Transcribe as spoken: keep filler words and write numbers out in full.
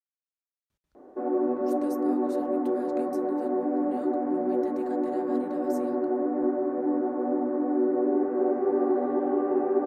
Usteztako zerbitzua eskaintzen duten webguneok nonbaitetik atera behar irabaziak.